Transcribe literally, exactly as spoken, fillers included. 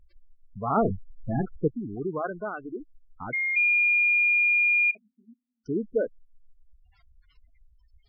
Wow, tax கட்டி ஒரு வாரம் தான் ஆகுது. சூப்பர்.